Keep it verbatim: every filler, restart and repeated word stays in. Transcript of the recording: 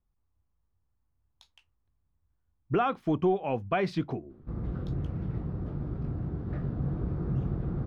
Black photo of bicycle.